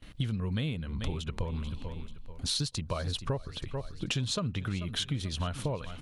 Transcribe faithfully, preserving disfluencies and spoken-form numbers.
even Romain imposed upon me, assisted by his property, which in some degree excuses my folly.